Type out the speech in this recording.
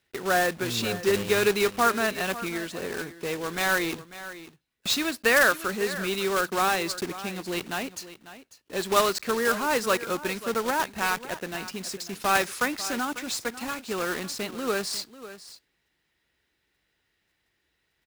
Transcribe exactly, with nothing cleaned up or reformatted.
read, but she did go to the apartment, and a few years later, they were married. She was there for his meteoric rise to the king of late night, as well as career highs like opening for the Rat Pack at the nineteen sixty-five Frank Sinatra Spectacular in Saint Louis,